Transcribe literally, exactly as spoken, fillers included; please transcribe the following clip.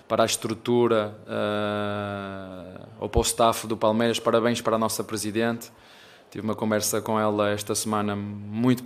para a estrutura uh, ou para o staff do Palmeiras. Parabéns para a nossa Presidente. Tive uma conversa com ela esta semana muito